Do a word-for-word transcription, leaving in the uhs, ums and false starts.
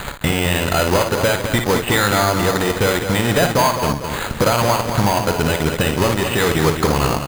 And I love the fact that people are cheering on the everyday Saturday community. That's awesome. But I don't want it to come off as a negative thing. Let me just share with you what's going on.